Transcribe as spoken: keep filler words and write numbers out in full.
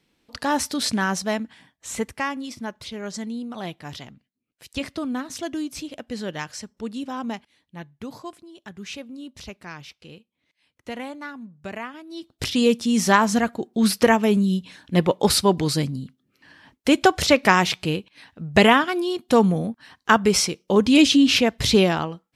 podcastu s názvem Setkání s nadpřirozeným lékařem. V těchto následujících epizodách se podíváme na duchovní a duševní překážky, které nám brání k přijetí zázraku uzdravení nebo osvobození. Tyto překážky brání tomu, aby si od Ježíše přijal